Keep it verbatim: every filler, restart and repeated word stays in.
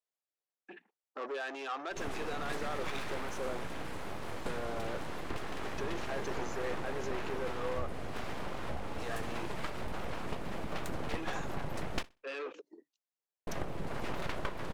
طب يعني عامة كده أنا عايز أعرف أنت مثلا آه، ابتديت حياتك إزاي؟ حاجة زي كده اللي هو يعني إيه؟